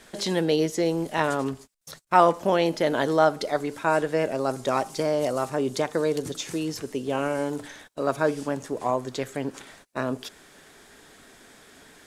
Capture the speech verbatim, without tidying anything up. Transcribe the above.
Such an amazing um, PowerPoint, and I loved every part of it. I love Dot Day. I love how you decorated the trees with the yarn. I love how you went through all the different um,